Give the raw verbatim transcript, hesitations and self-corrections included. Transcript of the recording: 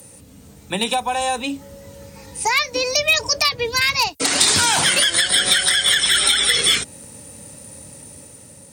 मैंने क्या पढ़ा है अभी? सर दिल्ली में कुत्ता बीमार है।